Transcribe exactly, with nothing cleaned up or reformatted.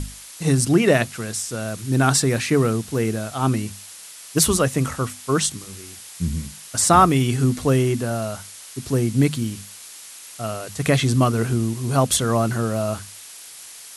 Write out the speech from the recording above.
his lead actress, uh, Minase Yashiro, who played uh, Ami, this was, I think, her first movie. Mm-hmm. Asami, who played uh, who played Miki, uh, Takeshi's mother, who who helps her on her uh,